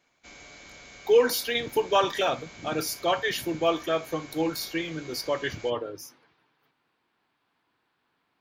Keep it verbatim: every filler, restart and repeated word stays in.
Coldstream Football Club are a Scottish football club from Coldstream in the Scottish Borders.